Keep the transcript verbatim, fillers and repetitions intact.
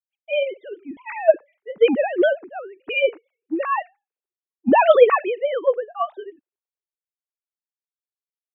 answers you have, the things that I loved since I was a kid, not, not only not be available, but also